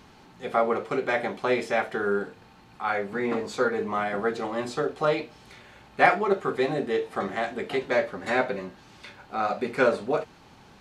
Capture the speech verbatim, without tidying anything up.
if I would have put it back in place after I reinserted my original insert plate, that would have prevented it from ha the kickback from happening, uh, because what